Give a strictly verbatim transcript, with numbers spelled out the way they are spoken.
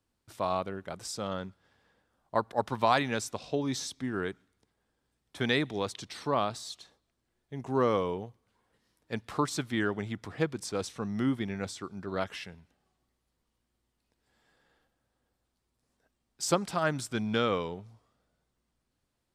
the Father, God the Son, are, are providing us the Holy Spirit to enable us to trust and grow and persevere when he prohibits us from moving in a certain direction. Sometimes the no